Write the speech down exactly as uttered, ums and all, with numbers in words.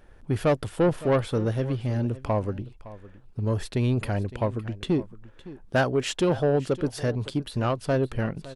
We felt the full force of the heavy hand of poverty, the most stinging kind of poverty too, that which still holds up its head and keeps an outside appearance,